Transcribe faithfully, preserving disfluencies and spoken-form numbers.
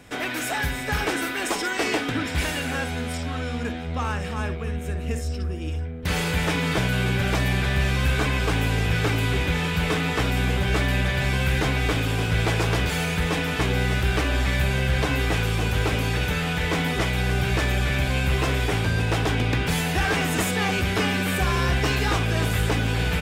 If the sun star is a mystery, whose cannon has been screwed by high winds and history.